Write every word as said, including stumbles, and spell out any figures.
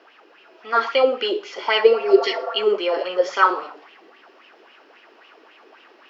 Nothing beats having rooted India in the summer.